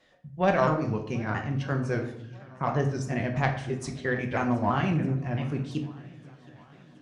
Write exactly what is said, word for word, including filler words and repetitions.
What are we looking at in terms of how this is going to impact food security down the line? And, and if we keep